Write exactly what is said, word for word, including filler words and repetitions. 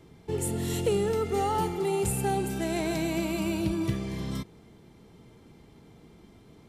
You brought me something.